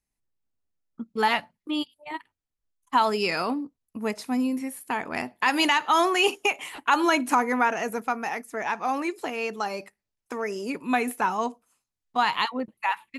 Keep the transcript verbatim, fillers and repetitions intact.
Let me tell you which one you need to start with. I mean, I've only, I'm like talking about it as if I'm an expert. I've only played like three myself, but I would